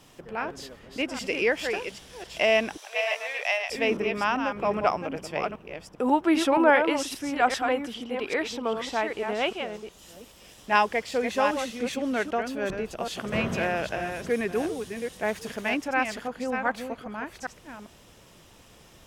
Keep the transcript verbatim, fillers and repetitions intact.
plaats. Dit is de eerste. En twee, drie maanden komen de andere twee. Hoe bijzonder is het voor jullie als gemeente dat jullie de eerste mogen zijn in de regio? Nou, kijk, sowieso is het bijzonder dat we dit als gemeente uh, kunnen doen. Daar heeft de gemeenteraad zich ook heel hard voor gemaakt.